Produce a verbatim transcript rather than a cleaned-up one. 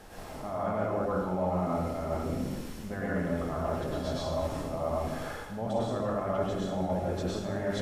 Uh, I've never worked alone on, on very many projects myself. Uh, most of our projects are multidisciplinary.